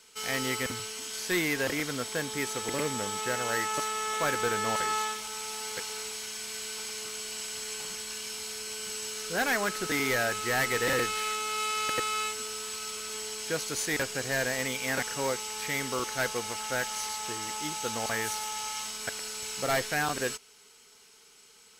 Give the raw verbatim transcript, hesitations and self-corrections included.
and you can see that even the thin piece of aluminum generates quite a bit of noise. Then I went to the uh, jagged edge just to see if it had any anechoic chamber type of effects to eat the noise, but I found that